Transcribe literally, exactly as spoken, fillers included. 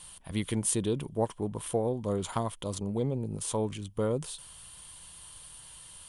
Have you considered what will befall those half-dozen women in the soldiers' berths?